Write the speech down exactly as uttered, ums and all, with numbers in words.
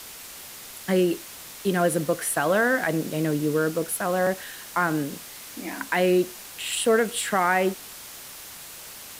I, you know, as a bookseller, I, I know you were a bookseller. Um, yeah. I sort of try